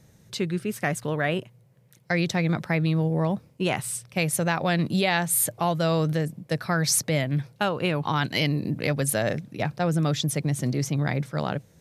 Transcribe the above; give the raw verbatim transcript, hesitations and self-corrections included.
to Goofy Sky School, right? Are you talking about Primeval Whirl? Yes. Okay, so that one, yes, although the, the cars spin. Oh, ew. On, and it was a, yeah, that was a motion sickness inducing ride for a lot of